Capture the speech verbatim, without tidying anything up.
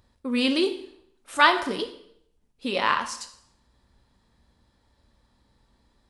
Really? Frankly? He asked.